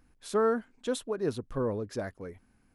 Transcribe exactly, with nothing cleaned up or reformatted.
Sir, just what is a pearl exactly?